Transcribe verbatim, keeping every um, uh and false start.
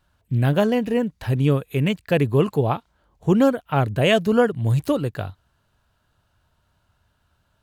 ᱱᱟᱜᱟᱞᱮᱱᱰ ᱨᱮᱱ ᱛᱷᱟᱹᱱᱤᱭᱚ ᱮᱱᱮᱡ ᱠᱟᱹᱨᱤᱜᱚᱞ ᱠᱚᱣᱟᱜ ᱦᱩᱱᱟᱹᱨ ᱟᱨ ᱫᱟᱭᱟ ᱫᱩᱞᱟᱹᱲ ᱢᱚᱦᱤᱛᱚᱜ ᱞᱮᱠᱟ ᱾